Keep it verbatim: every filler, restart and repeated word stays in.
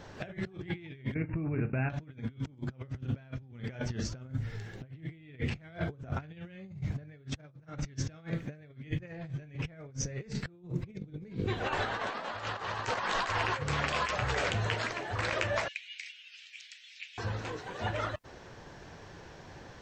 Have you if you eat a good food with a bad food, and the good food would cover for the bad food when it got to your stomach? Like you could eat a carrot with an onion ring, then they would travel down to your stomach, then they would get there, then the carrot would say, "It's cool, eat with me."